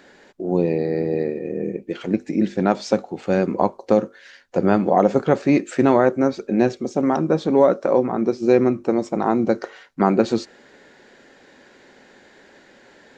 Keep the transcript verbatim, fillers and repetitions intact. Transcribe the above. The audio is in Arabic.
وبيخليك تقيل في نفسك وفاهم اكتر. تمام. وعلى فكرة في في نوعية ناس الناس مثلا ما عندهاش الوقت، او ما عندهاش زي ما انت مثلا عندك، ما عندهاش